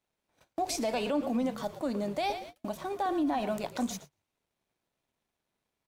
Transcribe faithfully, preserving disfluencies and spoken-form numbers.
혹시 내가 이런 고민을 갖고 있는데 뭔가 상담이나 이런 게 약간 주...